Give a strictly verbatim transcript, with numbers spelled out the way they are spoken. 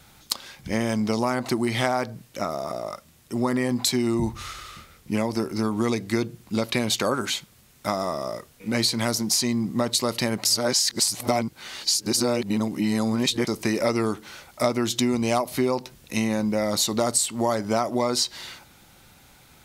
And the lineup that we had uh, went into, you know, they're, they're really good left-handed starters. Uh, Mason hasn't seen much left-handed size. This, uh, you know, you know, initiative that the other others do in the outfield, and uh, so that's why that was.